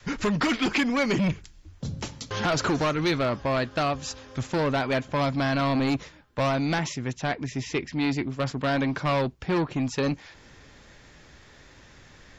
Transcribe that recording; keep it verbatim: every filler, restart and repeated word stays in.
from good-looking women. That was Caught by the River by Doves. Before that we had Five Man Army by Massive Attack. This is Six Music with Russell Brand and Carl Pilkington.